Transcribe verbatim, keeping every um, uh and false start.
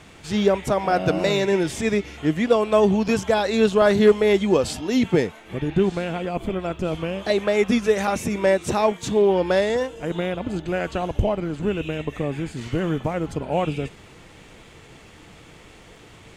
G, I'm talking about the man in the city. If you don't know who this guy is right here, man, you are sleeping. What they do, man? How y'all feeling out there, man? Hey, man, D J Hossie, man, talk to him, man. Hey, man, I'm just glad y'all a part of this, really, man, because this is very vital to the artists that